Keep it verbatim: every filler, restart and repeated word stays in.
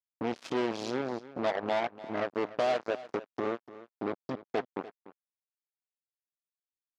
Monsieur Gilles Normand n'avait pas accepté le quiproquo.